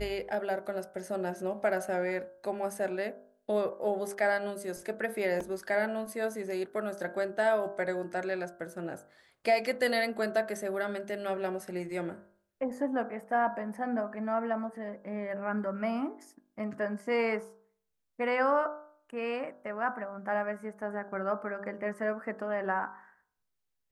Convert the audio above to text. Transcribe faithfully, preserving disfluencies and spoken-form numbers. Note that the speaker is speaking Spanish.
eh, hablar con las personas, ¿no? Para saber cómo hacerle o, o buscar anuncios. ¿Qué prefieres? ¿Buscar anuncios y seguir por nuestra cuenta o preguntarle a las personas? Que hay que tener en cuenta que seguramente no hablamos el idioma. Eso es lo que estaba pensando, que no hablamos eh, eh, randomés. Entonces, creo que te voy a preguntar a ver si estás de acuerdo, pero que el tercer objeto de la